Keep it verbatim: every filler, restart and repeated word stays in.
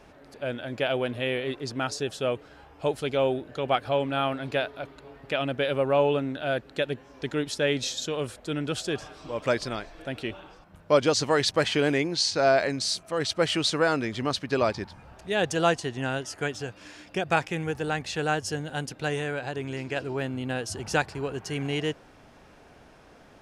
and, and get a win here is massive. So hopefully go go back home now and get a, get on a bit of a roll and uh, get the, the group stage sort of done and dusted. Well played tonight. Thank you. Well, just a very special innings uh, in very special surroundings. You must be delighted. Yeah, delighted. You know, it's great to get back in with the Lancashire lads and, and to play here at Headingley and get the win. You know, it's exactly what the team needed.